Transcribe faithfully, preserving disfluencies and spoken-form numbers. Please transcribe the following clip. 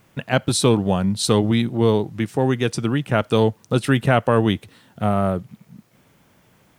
episode one. So we will, before we get to the recap, though, let's recap our week. Uh,